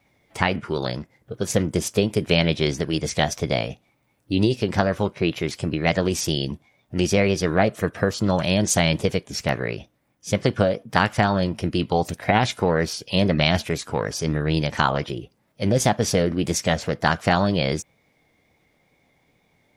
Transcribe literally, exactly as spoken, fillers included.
tide pooling, but with some distinct advantages that we discussed today. Unique and colorful creatures can be readily seen, and these areas are ripe for personal and scientific discovery. Simply put, Dockfowling can be both a crash course and a master's course in marine ecology. In this episode, we discuss what dockfowling is,